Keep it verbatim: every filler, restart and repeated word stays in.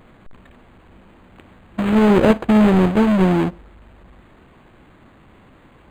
Ну, отмена домой.